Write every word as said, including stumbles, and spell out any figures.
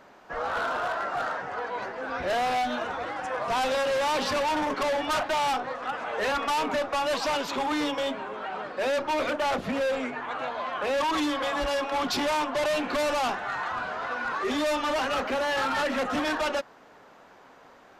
taageerayaasha ururka ummadda ee maanta badashaan iskugu yimid ee buux dhaafiyey ee u yimid inay muujiyaan dareenkooda iyo madaxda kale ee meesha timid badda